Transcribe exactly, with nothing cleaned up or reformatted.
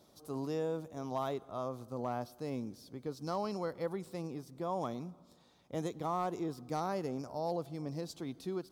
to live in light of the last things. Because knowing where everything is going and that God is guiding all of human history to its